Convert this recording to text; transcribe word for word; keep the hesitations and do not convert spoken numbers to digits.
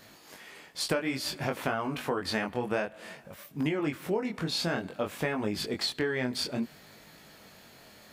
Studies have found, for example, that nearly forty percent of families experience an